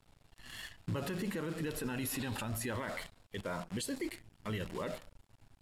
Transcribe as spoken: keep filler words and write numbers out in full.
Batetik erretiratzen ari ziren frantziarrak, eta bestetik, aliatuak.